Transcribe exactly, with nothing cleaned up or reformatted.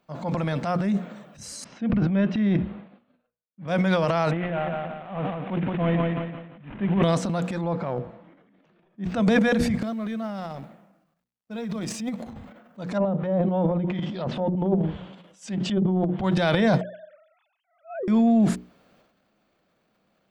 uma complementada aí, simplesmente vai melhorar ali as condições de segurança naquele local. E também verificando ali na trezentos e vinte e cinco, naquela B R nova ali, que asfalto novo, sentido Porto de Areia, e o